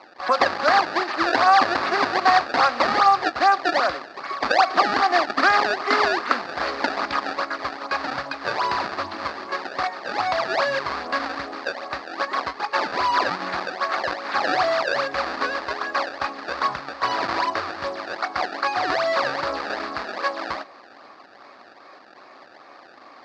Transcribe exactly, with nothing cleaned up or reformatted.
For the blessings you are receiving are no longer temporary. They're permanent. Praise Jesus.